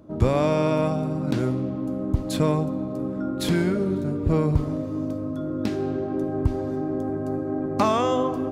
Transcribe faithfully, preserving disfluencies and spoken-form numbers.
Bottom top to the hood.